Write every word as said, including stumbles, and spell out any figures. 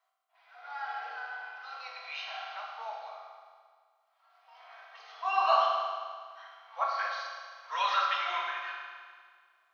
Non need to be shy. Come forward. Hugo! What's this? Rose has been wounded.